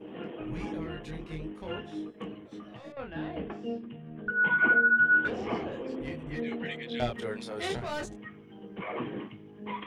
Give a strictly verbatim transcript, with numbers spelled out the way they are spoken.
We are drinking Kolsch. Oh, nice. This is it. You, you do a pretty good job, Jordan. So I was trying.